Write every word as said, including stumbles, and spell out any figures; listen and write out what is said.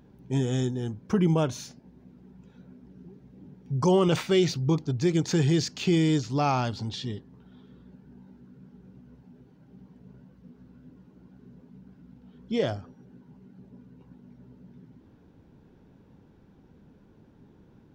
and, and, and pretty much going to Facebook to dig into his kids' lives and shit. Yeah.